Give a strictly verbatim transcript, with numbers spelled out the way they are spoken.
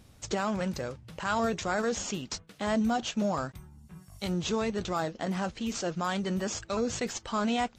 down window, power driver's seat, and much more. Enjoy the drive and have peace of mind in this oh six Pontiac